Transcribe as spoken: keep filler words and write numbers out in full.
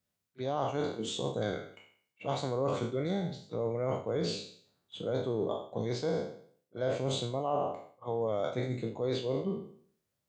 بيقع بالصوت مش أحسن مراوغ في الدنيا بس هو مراوغ كويس، سرعته كويسة، لعب في نص الملعب هو تكنيكال كويس برضه.